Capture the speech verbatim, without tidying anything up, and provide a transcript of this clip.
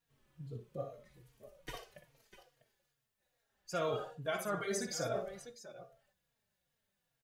It's a bug. It's a bug. Okay. So that's our basic setup.